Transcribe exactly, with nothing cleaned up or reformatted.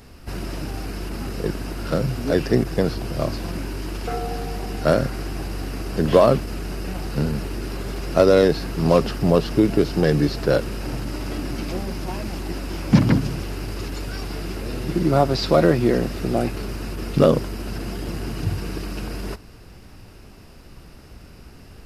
Huh? I think it's huh? It gone? Hmm. Otherwise, mos mosquitoes may disturb. You have a sweater here if you like. No.